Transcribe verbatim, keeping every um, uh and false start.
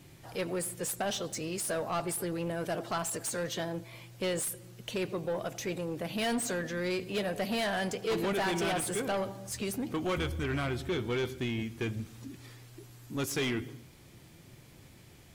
it was the specialty, so obviously we know that a plastic surgeon is capable of treating the hand surgery, you know, the hand, if in fact he has to spell, excuse me? But what if they're not as good? What if the, the let's say you're